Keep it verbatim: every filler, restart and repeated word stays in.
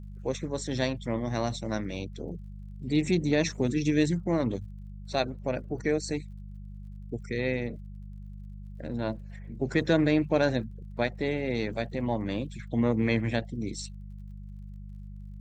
Depois que você já entrou no relacionamento, dividir as coisas de vez em quando, sabe? Por- Porque eu sei, porque, exato. Porque também, por exemplo, vai ter, vai ter momentos, como eu mesmo já te disse.